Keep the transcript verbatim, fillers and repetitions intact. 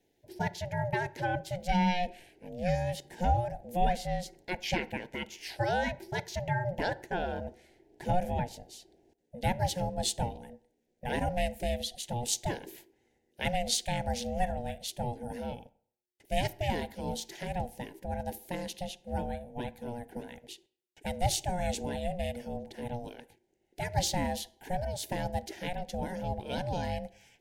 Plexiderm dot com today and use code VOICES at checkout. That's try plexiderm dot com, code VOICES. Deborah's home was stolen. Now, I don't mean thieves stole stuff. I mean scammers literally stole her home. The F B I calls title theft one of the fastest growing white-collar crimes. And this story is why you need Home Title Lock. Deborah says criminals found the title to our home online